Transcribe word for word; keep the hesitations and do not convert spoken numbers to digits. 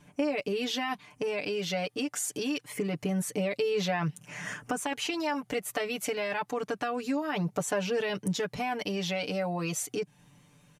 AirAsia, AirAsia X и Philippines AirAsia. По сообщениям представителя аэропорта Таоюань, пассажиры Japan Asia Airways и